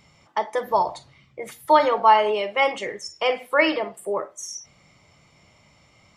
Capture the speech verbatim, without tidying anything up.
at the vault is foiled by the Avengers and Freedom Force.